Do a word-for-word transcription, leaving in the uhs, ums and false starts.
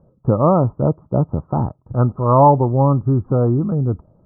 To us, that's that's a fact. And for all the ones who say, you mean the